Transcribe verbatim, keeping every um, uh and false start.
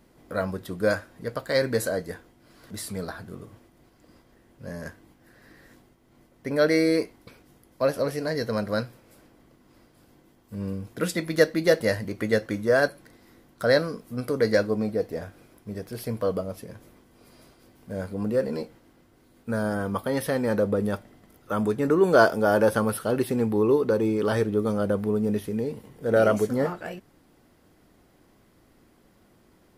rambut juga, ya pakai air biasa aja. Bismillah dulu. Nah, tinggal di oles-olesin aja teman-teman. Hmm, terus dipijat-pijat ya, dipijat-pijat. Kalian tentu udah jago mijat ya. Mijat itu simpel banget sih ya. Nah, kemudian ini, nah makanya saya nih ada banyak rambutnya. Dulu nggak nggak ada sama sekali di sini bulu, dari lahir juga nggak ada bulunya di sini, nggak ada rambutnya.